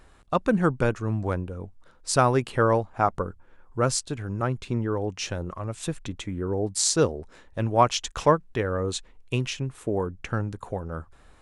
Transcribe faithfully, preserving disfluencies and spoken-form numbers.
Up in her bedroom window, Sally Carol Happer rested her nineteen-year-old chin on a fifty-two-year-old sill and watched Clark Darrow's ancient Ford turn the corner.